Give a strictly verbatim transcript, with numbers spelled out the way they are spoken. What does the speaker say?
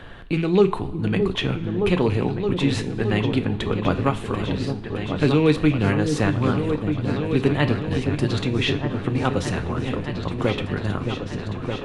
In the local nomenclature, Kettle Hill, which is the name given to it by the Rough Riders, has always been known as San Juan Hill, with an added method to distinguish it from the other San Juan Hill of greater renown.